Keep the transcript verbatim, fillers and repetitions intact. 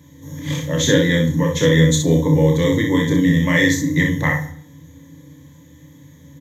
or Shelly, what Shelly spoke about, or if we're going to minimize the impact